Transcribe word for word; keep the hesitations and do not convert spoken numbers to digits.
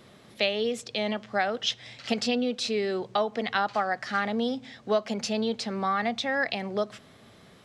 phased-in approach, continue to open up our economy. We'll continue to monitor and look